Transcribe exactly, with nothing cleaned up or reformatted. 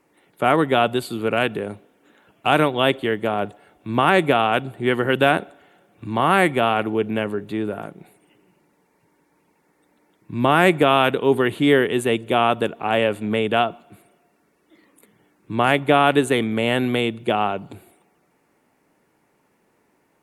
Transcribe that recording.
If I were God, this is what I'd do. I don't like your God. My God, you ever heard that? My God would never do that. My God over here is a God that I have made up. My God is a man-made God.